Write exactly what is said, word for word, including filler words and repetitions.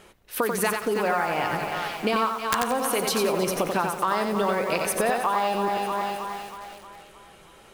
for exactly where I am. Now, as I've said to you on this podcast, I am no expert. I am